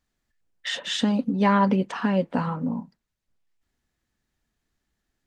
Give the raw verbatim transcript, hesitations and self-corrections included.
是生压力太大了。